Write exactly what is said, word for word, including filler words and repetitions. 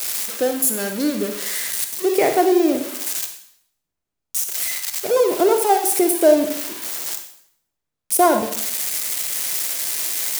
importantes na vida do que a academia. Eu não, eu não faço questão, sabe?